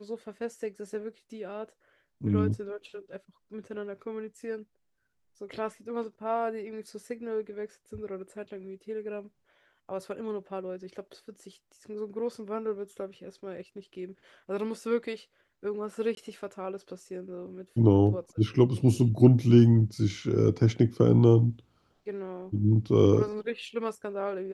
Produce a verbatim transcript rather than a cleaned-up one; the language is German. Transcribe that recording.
so verfestigt. Das ist ja wirklich die Art, wie Mhm. Leute in Deutschland einfach miteinander kommunizieren. So klar, es gibt immer so ein paar, die irgendwie zu Signal gewechselt sind oder eine Zeit lang irgendwie Telegram. Aber es waren immer nur ein paar Leute. Ich glaube, es wird sich, diesen, so einen großen Wandel wird es, glaube ich, erstmal echt nicht geben. Also da musste wirklich irgendwas richtig Fatales passieren, so mit, mit Genau. WhatsApp. Ich glaube, es muss so grundlegend sich äh, Technik verändern. Genau. Und äh, Oder so ein richtig schlimmer Skandal irgendwie,